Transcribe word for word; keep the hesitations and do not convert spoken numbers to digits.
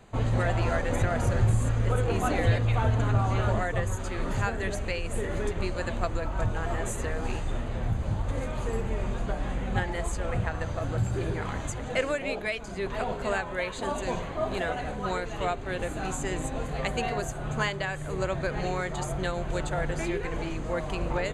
where the artists are, so it's, it's easier for artists to have their space and to be with the public, but not necessarily not necessarily have the public in your art space. It would be great to do a couple collaborations and, you know, more cooperative pieces. I think it was planned out a little bit more, just know which artists you're going to be working with.